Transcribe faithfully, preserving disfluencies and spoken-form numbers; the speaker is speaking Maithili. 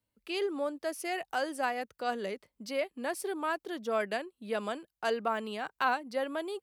वकील मोंतासेर अल ज़ायत कहलथि जे नस्र मात्र जॉर्डन, यमन, अल्बानिया आ जर्मनीक